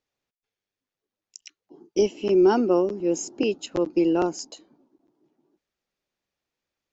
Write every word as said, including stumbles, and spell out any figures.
If you mumble, your speech will be lost.